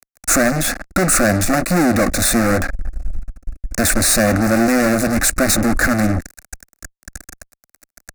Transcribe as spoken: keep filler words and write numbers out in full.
Friends, good friends, like you, Doctor Seward. This was said with a leer of inexpressible cunning.